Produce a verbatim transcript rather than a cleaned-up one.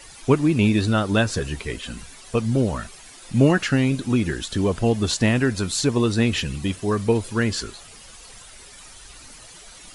What we need is not less education, but more. More trained leaders to uphold the standards of civilization before both races.